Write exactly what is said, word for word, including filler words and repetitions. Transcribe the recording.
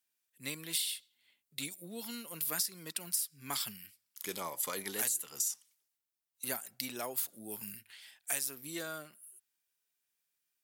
nämlich die Uhren und was sie mit uns machen. Genau, vor allem Letzteres. Also, ja, die Laufuhren. Also wir